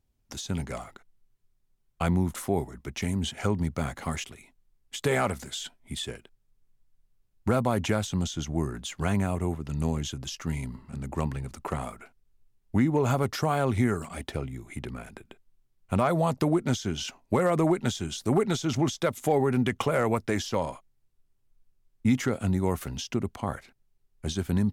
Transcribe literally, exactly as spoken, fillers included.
the synagogue. I moved forward, but James held me back harshly. "Stay out of this," he said. Rabbi Jasimus's words rang out over the noise of the stream and the grumbling of the crowd. "We will have a trial here, I tell you," he demanded. "And I want the witnesses. Where are the witnesses? The witnesses will step forward and declare what they saw." Yitra and the orphan stood apart, as if an